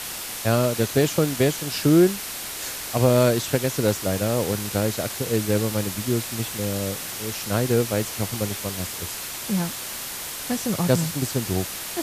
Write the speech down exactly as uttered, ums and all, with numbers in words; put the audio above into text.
Ja, das wäre schon, wär schon schön, aber ich vergesse das leider. Und da ich aktuell selber meine Videos nicht mehr äh, schneide, weiß ich auch immer nicht, wann was ist. Ja, das ist in Ordnung. Das ist ein bisschen doof.